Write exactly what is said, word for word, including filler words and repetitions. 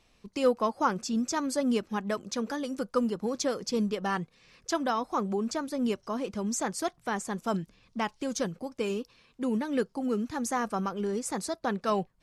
Mục tiêu có khoảng chín trăm doanh nghiệp hoạt động trong các lĩnh vực công nghiệp hỗ trợ trên địa bàn, trong đó khoảng bốn trăm doanh nghiệp có hệ thống sản xuất và sản phẩm đạt tiêu chuẩn quốc tế, đủ năng lực cung ứng tham gia vào mạng lưới sản xuất toàn cầu